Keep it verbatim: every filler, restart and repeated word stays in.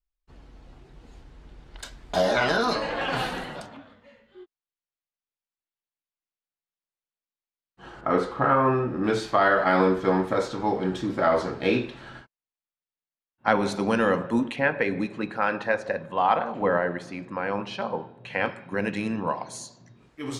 I was crowned Miss Fire Island Film Festival in two thousand eight. I was the winner of Boot Camp, a weekly contest at Vlada, where I received my own show, Camp Grenadine Ross. It was